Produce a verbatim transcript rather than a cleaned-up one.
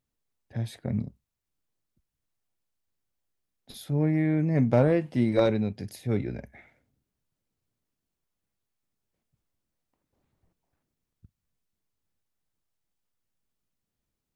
確かに。そういうね、バラエティがあるのって強いよね。